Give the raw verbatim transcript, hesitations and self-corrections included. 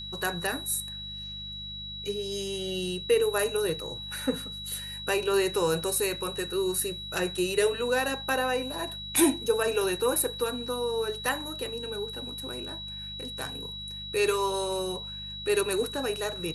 o tap dance, y, pero bailo de todo. Bailo de todo. Entonces, ponte tú, si hay que ir a un lugar a- para bailar, yo bailo de todo, exceptuando el tango, que a mí no me gusta mucho bailar el tango. Pero, pero me gusta bailar de